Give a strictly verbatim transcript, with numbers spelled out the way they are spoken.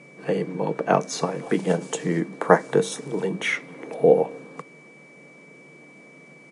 A mob outside began to practice lynch law.